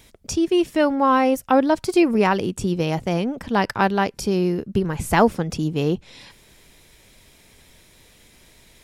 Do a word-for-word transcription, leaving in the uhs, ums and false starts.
T V film wise, I would love to do reality T V, I think. Like, I'd like to be myself on T V.